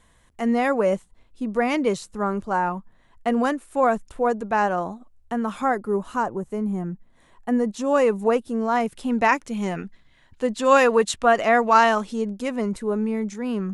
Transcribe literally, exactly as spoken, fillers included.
And therewith he brandished Thrungplow, and went forth toward the battle, and the heart grew hot within him, and the joy of waking life came back to him, the joy which but erewhile he had given to a mere dream.